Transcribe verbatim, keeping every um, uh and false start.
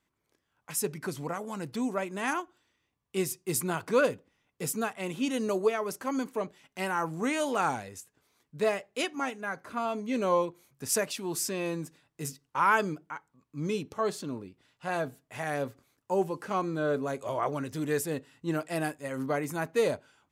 I said, because what I want to do right now is, is not good. It's not, and he didn't know where I was coming from. And I realized that it might not come, you know, the sexual sins is, I'm, I, me personally, have, have overcome the, like, oh, I want to do this, and, you know, and I, everybody's not there.